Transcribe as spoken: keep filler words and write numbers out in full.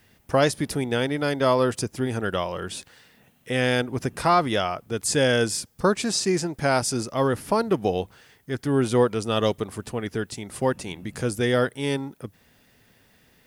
priced between ninety-nine dollars to three hundred dollars, and with a caveat that says purchase season passes are refundable if the resort does not open for twenty thirteen fourteen, because they are in a